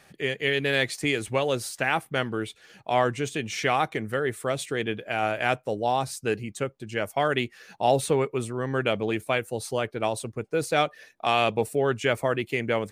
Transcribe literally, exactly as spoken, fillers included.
in, in N X T, as well as staff members, are just in shock and very frustrated uh, at the loss that he took to Jeff Hardy. Also, it was rumored, I believe Fightful Select had also put this out uh, before Jeff Hardy came down with